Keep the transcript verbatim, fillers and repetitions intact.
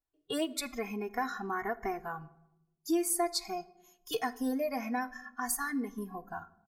एकजुट रहने का हमारा पैगाम। ये सच है कि अकेले रहना आसान नहीं होगा,